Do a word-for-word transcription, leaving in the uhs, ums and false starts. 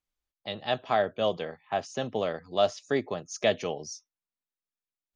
and Empire Builder have simpler, less frequent schedules.